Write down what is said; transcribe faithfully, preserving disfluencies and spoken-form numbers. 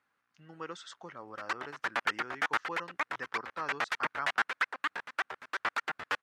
Numerosos colaboradores del periódico fueron deportados a campo.